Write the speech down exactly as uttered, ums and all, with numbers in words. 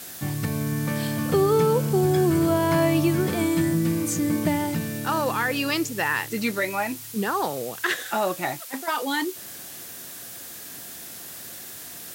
Ooh, are you into that? Oh, are you into that? Did you bring one? No. Oh, okay. I brought one.